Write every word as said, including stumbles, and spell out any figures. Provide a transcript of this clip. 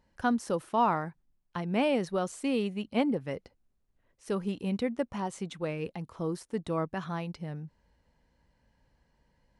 come so far, I may as well see the end of it." So he entered the passageway and closed the door behind him.